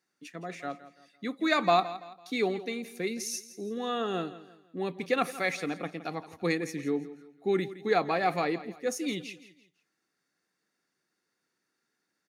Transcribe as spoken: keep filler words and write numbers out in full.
rebaixado. E o Cuiabá, que ontem fez uma, uma pequena festa, né, para quem estava acompanhando esse jogo, Cuiabá e Avaí, porque é o seguinte...